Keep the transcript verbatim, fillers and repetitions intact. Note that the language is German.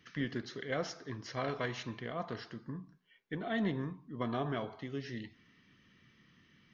spielte zuerst in zahlreichen Theaterstücken, in einigen übernahm er auch die Regie.